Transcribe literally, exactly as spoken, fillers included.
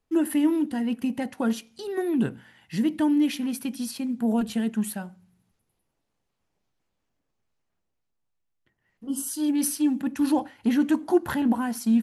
Tu me fais honte avec tes tatouages immondes. Je vais t'emmener chez l'esthéticienne pour retirer tout ça. Mais si, mais si, on peut toujours. Et je te couperai le bras si